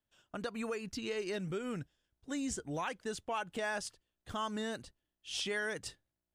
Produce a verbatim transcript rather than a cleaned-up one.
on W A T A in Boone. Please like this podcast, comment, share it,